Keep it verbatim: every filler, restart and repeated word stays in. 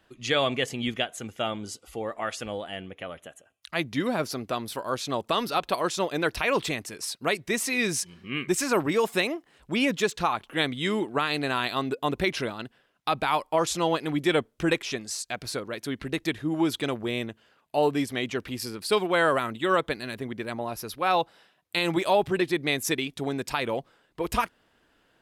Joe, I'm guessing you've got some thumbs for Arsenal and Mikel Arteta. I do have some thumbs for Arsenal. Thumbs up to Arsenal and their title chances, right? This is mm-hmm. this is a real thing. We had just talked, Graham, you, Ryan, and I on the, on the Patreon about Arsenal, and we did a predictions episode, right? So we predicted who was going to win all of these major pieces of silverware around Europe, and, and I think we did M L S as well. And we all predicted Man City to win the title. But we talked